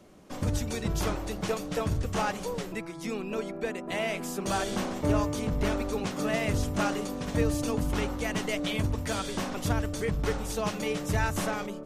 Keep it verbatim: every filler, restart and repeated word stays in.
Put you in the trunk, then dump, dump the body. Nigga, you don't know, you better ask somebody. Y'all get down, we gon' clash, probably. Bill Snowflake out of that amber copy. I'm trying to rip Britney, so I made Josh sign me.